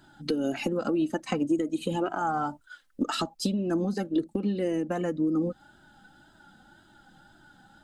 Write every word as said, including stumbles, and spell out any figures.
د حلوة أوي، فاتحة جديدة دي فيها بقى حاطين نموذج لكل بلد ونمو